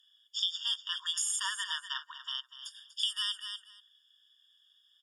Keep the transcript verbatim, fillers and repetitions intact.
He hit at least seven of them with it. He then